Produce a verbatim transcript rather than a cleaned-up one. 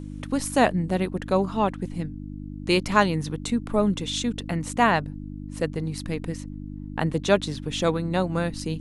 It was certain that it would go hard with him. The Italians were too prone to shoot and stab, said the newspapers, and the judges were showing no mercy.